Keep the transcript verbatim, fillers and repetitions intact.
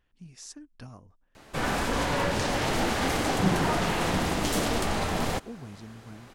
He's so dull. Always in the way.